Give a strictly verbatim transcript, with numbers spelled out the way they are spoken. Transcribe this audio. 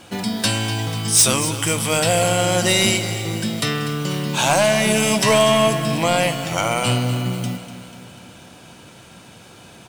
So Cavalli, how you broke my heart.